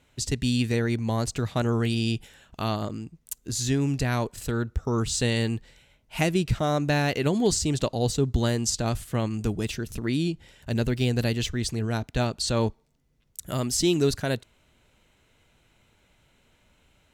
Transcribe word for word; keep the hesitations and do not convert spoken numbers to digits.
to be very Monster Hunter-y, um, zoomed out third person, heavy combat. It almost seems to also blend stuff from The Witcher three, another game that I just recently wrapped up. So um, seeing those kind of